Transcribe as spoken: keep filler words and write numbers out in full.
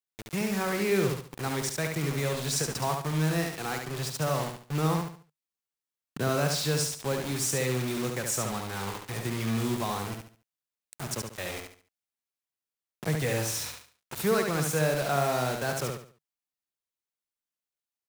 hey, how are you? And I'm expecting to be able to just sit and talk for a minute, and I can just tell, no? No, that's just what you say when you look at someone now, and then you move on. That's okay. I guess. I feel like when I said, uh, that's okay.